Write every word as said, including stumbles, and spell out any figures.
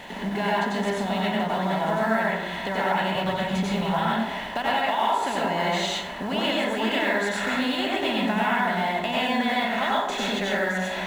got to this point of bubbling over and they're unable to continue on. But I also wish we as leaders create the environment and then help teachers